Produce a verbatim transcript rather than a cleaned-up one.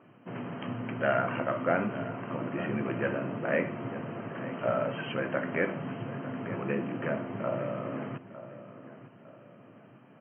Kita harapkan uh, kompetisi ini berjalan baik, uh, sesuai target, kemudian juga uh,